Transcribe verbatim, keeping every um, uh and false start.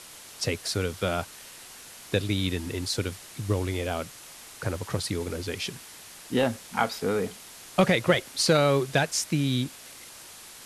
take sort of uh, the lead in, in sort of rolling it out kind of across the organization. Yeah, absolutely. Okay, great. So that's the